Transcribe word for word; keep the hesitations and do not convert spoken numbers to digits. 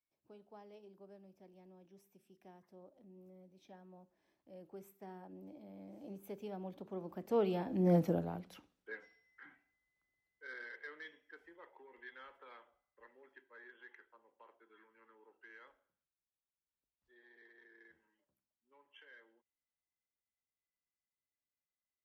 con il quale il governo italiano ha giustificato mh, diciamo, eh, questa mh, iniziativa molto provocatoria, mh, tra l'altro. Sì. Eh, è un'iniziativa coordinata tra molti paesi che fanno parte dell'Unione Europea e non c'è un